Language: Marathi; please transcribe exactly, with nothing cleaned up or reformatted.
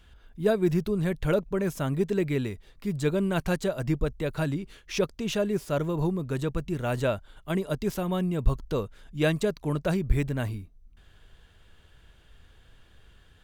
या विधीतून हे ठळकपणे सांगितले गेले की जगन्नाथाच्या अधिपत्याखाली शक्तिशाली सार्वभौम गजपती राजा आणि अतिसामान्य भक्त यांच्यात कोणताही भेद नाही.